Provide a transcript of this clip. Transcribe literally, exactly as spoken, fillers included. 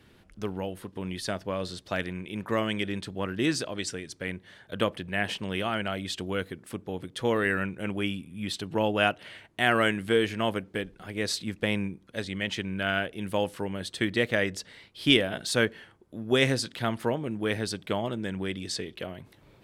the role Football New South Wales has played in, in growing it into what it is. Obviously, it's been adopted nationally. I mean, I used to work at Football Victoria, and, and we used to roll out our own version of it. But I guess you've been, as you mentioned, uh, involved for almost two decades here. So where has it come from and where has it gone, and then where do you see it going?